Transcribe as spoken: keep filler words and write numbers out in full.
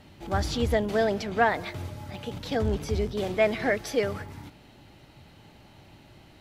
While she's unwilling to run, I could kill Mitsurugi and then her too.